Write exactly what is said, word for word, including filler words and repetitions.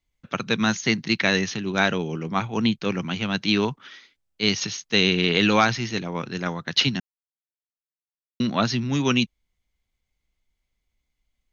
La parte más céntrica de ese lugar, o lo más bonito, lo más llamativo, es este el oasis de la, Hua- de la Huacachina. Un oasis muy bonito.